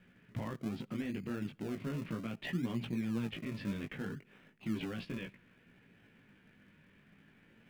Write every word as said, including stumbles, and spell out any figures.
Park was Amanda Burns' boyfriend for about two months when the alleged incident occurred. He was arrested after